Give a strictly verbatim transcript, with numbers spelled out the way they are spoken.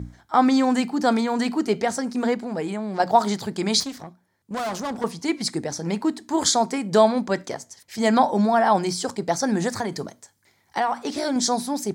Un million d'écoutes, un million d'écoutes et personne qui me répond. Bah, on va croire que j'ai truqué mes chiffres. Hein. Bon alors je vais en profiter, puisque personne m'écoute, pour chanter dans mon podcast. Finalement, au moins là, on est sûr que personne me jettera les tomates. Alors, écrire une chanson, c'est